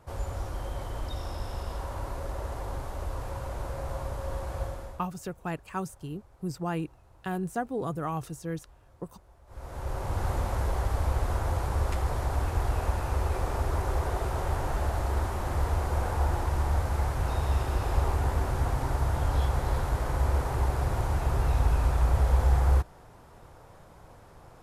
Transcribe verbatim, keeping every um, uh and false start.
Officer Kwiatkowski, who's white, and several other officers were called.